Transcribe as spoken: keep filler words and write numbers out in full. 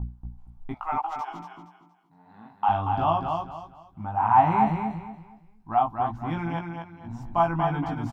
Incredible two, Isle Dogs, Malahai, Ralph Breaks the Internet, and Spider-Man Into the